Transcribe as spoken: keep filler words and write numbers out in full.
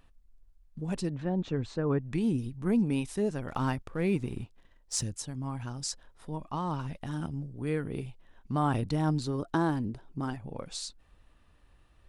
"What adventure so it be? Bring me thither, I pray thee," said Sir Marhaus, "for I am weary, my damsel and my horse."